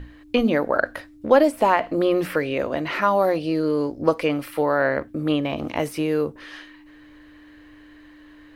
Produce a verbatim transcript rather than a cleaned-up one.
in your work. What does that mean for you, and how are you looking for meaning as you